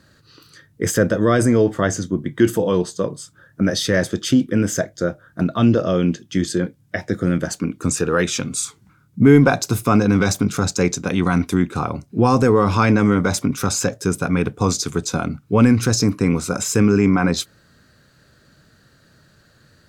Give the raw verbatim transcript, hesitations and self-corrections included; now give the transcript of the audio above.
It said that rising oil prices would be good for oil stocks and that shares were cheap in the sector and under-owned due to ethical investment considerations. Moving back to the fund and investment trust data that you ran through, Kyle, while there were a high number of investment trust sectors that made a positive return, one interesting thing was that similarly managed